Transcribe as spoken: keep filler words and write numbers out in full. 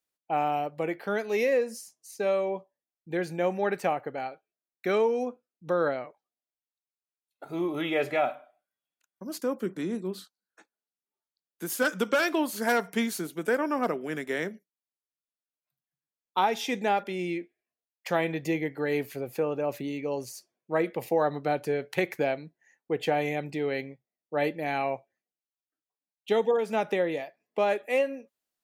Uh, but it currently is, so there's no more to talk about. Go Burrow. Who who you guys got? I'm gonna still pick the Eagles. The the Bengals have pieces, but they don't know how to win a game. I should not be trying to dig a grave for the Philadelphia Eagles right before I'm about to pick them, which I am doing right now. Joe Burrow's not there yet, but and